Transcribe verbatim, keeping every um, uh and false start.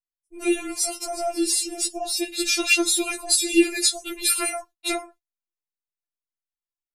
Dès un certain indice laisse penser qu'il cherche à se réconcilier avec son demi-frère, K.